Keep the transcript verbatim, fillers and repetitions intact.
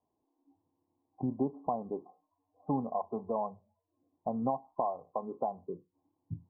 He did find it soon after dawn, and not far from the sandpit.